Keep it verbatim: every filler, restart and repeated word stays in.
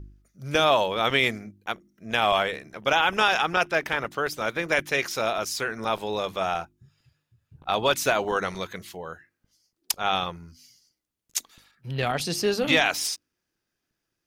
No, I mean, I'm, no, I. But I'm not. I'm not that kind of person. I think that takes a, a certain level of. Uh, uh, what's that word I'm looking for? Um, Narcissism. Yes.